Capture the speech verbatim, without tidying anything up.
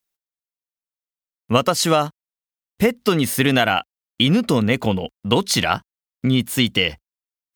私は、ペットにするなら犬と猫のどちらについて、